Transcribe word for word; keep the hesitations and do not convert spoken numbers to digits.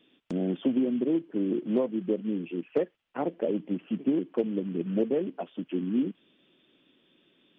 Vous vous souviendrez que lors du dernier G sept, Arc a été cité comme l'un des modèles à soutenir